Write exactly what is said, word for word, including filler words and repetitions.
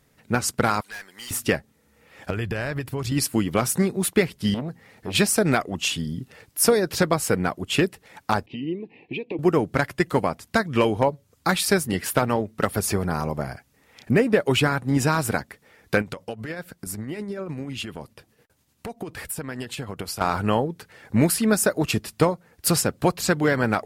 na správném místě. Lidé vytvoří svůj vlastní úspěch tím, že se naučí, co je třeba se naučit a tím, že to budou praktikovat tak dlouho, až se z nich stanou profesionálové. Nejde o žádný zázrak. Tento objev změnil můj život. Pokud chceme něčeho dosáhnout, musíme se učit to, co se potřebujeme naučit.